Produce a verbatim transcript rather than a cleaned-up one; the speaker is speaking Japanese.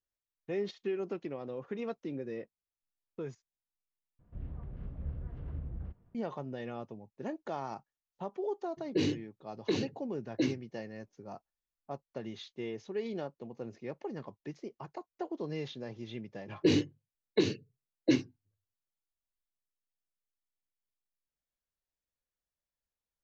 練習の時のあの、フリーバッティングで、そうです。意味わかんないなと思って。なんか、サポータータイプというか、あの、はめ込むだけみたいなやつがあったりして、それいいなって思ったんですけど、やっぱりなんか別に当たったことねえしな、肘みたいな。